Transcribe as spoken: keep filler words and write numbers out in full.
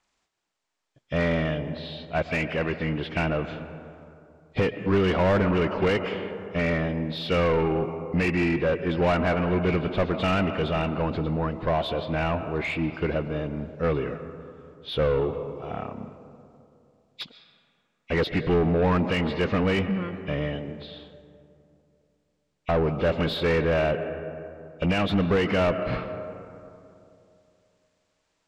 And I think everything just kind of hit really hard and really quick. And so maybe that is why I'm having a little bit of a tougher time, because I'm going through the mourning process now, where she could have been earlier. So um, I guess people mourn things differently, mm-hmm. and I would definitely say that announcing the breakup